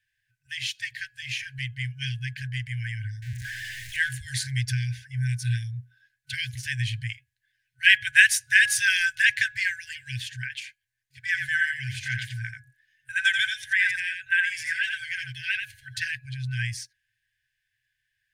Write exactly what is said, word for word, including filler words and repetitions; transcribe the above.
They, sh- they could they should beat B well they could beat B Y U at home. Air Force is gonna be tough, even though it's at home. Tarleton State they should beat, right? But that's that's uh that could be a really rough stretch. It could be a very rough stretch for them. And then their middle three is not, not easy either. They're gonna have Blythe for Tech, which is nice.